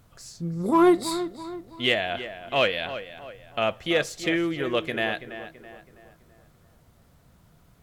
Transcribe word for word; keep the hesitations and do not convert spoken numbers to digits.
What? Yeah. yeah. Oh yeah. Oh yeah. Uh, P S two, uh, P S two you're looking you're at. Looking at